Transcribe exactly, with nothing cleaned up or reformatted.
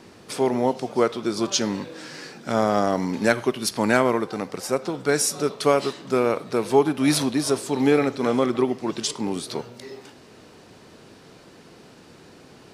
формула, по която да излучим а, някой, който да изпълнява ролята на председател, без да, това да, да, да води до изводи за формирането на едно или друго политическо мнозинство.